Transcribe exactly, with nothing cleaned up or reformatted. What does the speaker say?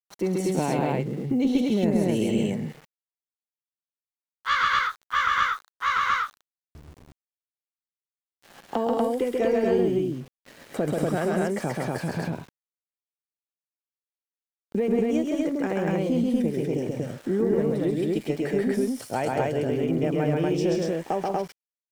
den zweiten nicht mehr sehen. Auf der Galerie von Franz Kafka. Wenn irgendeine hinfällige, lungensüchtige Kunstreiterin in der Manege auf